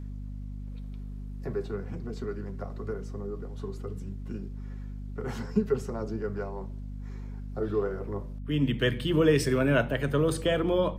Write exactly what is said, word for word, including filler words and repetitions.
E invece, invece lo è diventato, adesso noi dobbiamo solo star zitti per i personaggi che abbiamo al governo. Quindi per chi volesse rimanere attaccato allo schermo,